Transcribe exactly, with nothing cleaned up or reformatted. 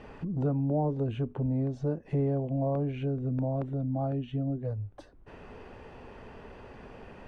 da moda japonesa é a loja de moda mais elegante.